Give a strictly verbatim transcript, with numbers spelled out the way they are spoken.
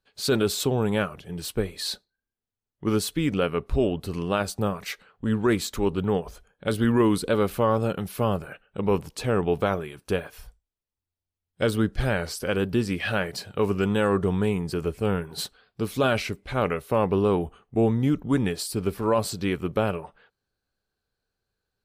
sent us soaring out into space. With the speed lever pulled to the last notch, we raced toward the north as we rose ever farther and farther above the terrible valley of death. As we passed at a dizzy height over the narrow domains of the Therns, the flash of powder far below bore mute witness to the ferocity of the battle